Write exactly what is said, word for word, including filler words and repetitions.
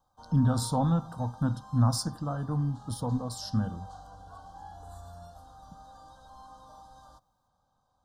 In der Sonne trocknet nasse Kleidung besonders schnell.